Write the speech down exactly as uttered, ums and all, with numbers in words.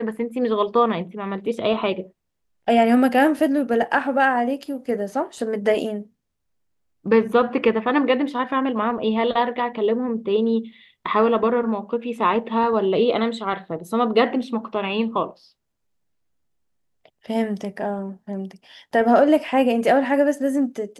بس انتي مش غلطانة، انتي ما عملتيش اي حاجة. يعني هما كمان فضلوا يبلقحوا بقى عليكي وكده صح عشان متضايقين؟ بالظبط كده. فانا بجد مش عارفة اعمل معاهم ايه، هل ارجع اكلمهم تاني احاول ابرر موقفي ساعتها ولا ايه؟ انا مش عارفة، بس هما بجد مش مقتنعين خالص. فهمتك اه فهمتك. طب هقول لك حاجه، انت اول حاجه بس لازم